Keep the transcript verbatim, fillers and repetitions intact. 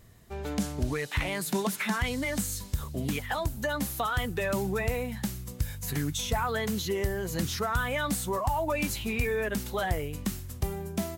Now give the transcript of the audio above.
With hands full of kindness, we help them find their way. Through challenges and triumphs, we're always here to play.